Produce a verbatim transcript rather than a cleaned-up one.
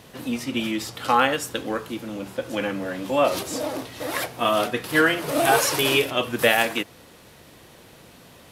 Easy to use ties that work even with, when I'm wearing gloves. Uh, the carrying capacity of the bag is